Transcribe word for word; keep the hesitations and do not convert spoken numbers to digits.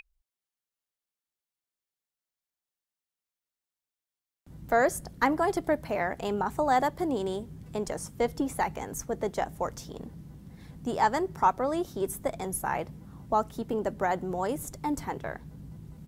First, I'm going to prepare a muffaletta panini in just fifty seconds with the Jet fourteen. The oven properly heats the inside while keeping the bread moist and tender.